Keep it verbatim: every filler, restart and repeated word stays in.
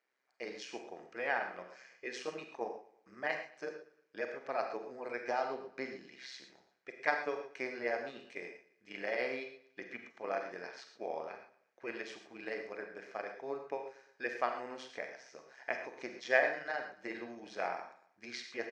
è il suo compleanno e il suo amico Matt le ha preparato un regalo bellissimo. Peccato che le amiche di lei, le più popolari della scuola, quelle su cui lei vorrebbe fare colpo, le fanno uno scherzo. Ecco che Jenna, delusa, dispiaciuta,